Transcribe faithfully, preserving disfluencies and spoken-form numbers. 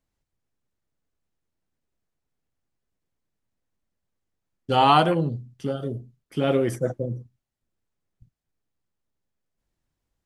Claro, claro, claro, exacto.